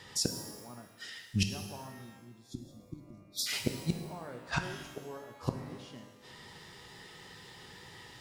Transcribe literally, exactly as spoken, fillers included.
So I want to jump on and just do some key things. If you are a coach or a clinician,